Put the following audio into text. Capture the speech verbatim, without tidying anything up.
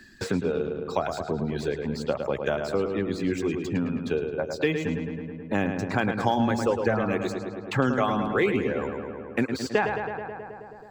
listen to classical music and stuff like that. So it was usually tuned to that station. And to kind of calm myself down, I just turned on the radio, and it was static.